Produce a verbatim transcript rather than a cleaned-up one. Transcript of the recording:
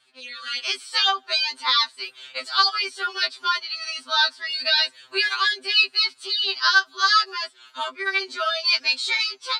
It's so fantastic. It's always so much fun to do these vlogs for you guys. We are on day fifteen of Vlogmas. Hope you're enjoying it. Make sure you check